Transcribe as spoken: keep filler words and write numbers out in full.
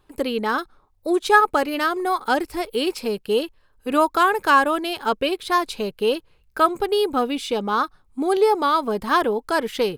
ગણતરીના ઊંચા પરિણામનો અર્થ એ છે કે રોકાણકારોને અપેક્ષા છે કે કંપની ભવિષ્યમાં મૂલ્યમાં વધારો કરશે.